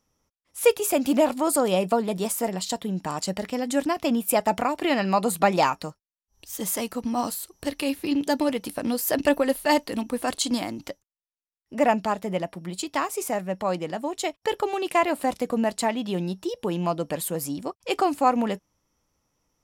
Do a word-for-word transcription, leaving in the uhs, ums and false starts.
Se ti senti nervoso e hai voglia di essere lasciato in pace perché la giornata è iniziata proprio nel modo sbagliato. Se sei commosso perché i film d'amore ti fanno sempre quell'effetto e non puoi farci niente. Gran parte della pubblicità si serve poi della voce per comunicare offerte commerciali di ogni tipo in modo persuasivo e con formule